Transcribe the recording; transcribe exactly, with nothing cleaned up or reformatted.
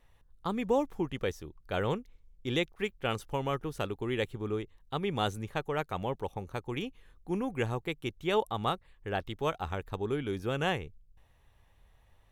আমি বৰ ফূৰ্তি পাইছোঁ কাৰণ ইলেক্ট্ৰিক ট্ৰান্সফৰ্মাৰটো চালু কৰি ৰাখিবলৈ আমি মাজনিশা কৰা কামৰ প্ৰশংসা কৰি কোনো গ্ৰাহকে কেতিয়াও আমাক ৰাতিপুৱাৰ আহাৰ খাবলৈ লৈ যোৱা নাই।